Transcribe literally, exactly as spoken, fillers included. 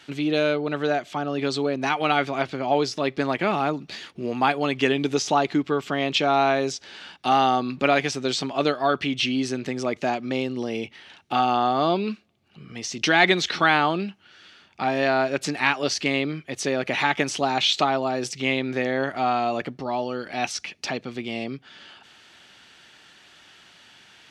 Vita whenever that finally goes away, and that one I've I've always like been like, oh, I well, might want to get into the Sly Cooper franchise, um, but like I said, there's some other R P Gs and things like that mainly. Um, let me see, Dragon's Crown. I uh, that's an Atlas game. It's a like a hack and slash stylized game there, uh, like a brawler-esque type of a game.